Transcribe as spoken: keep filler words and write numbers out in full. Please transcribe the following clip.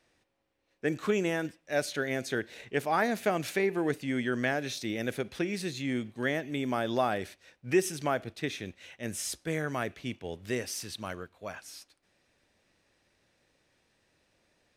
Then Queen An- Esther answered, "If I have found favor with you, your majesty, and if it pleases you, grant me my life. This is my petition, and spare my people. This is my request."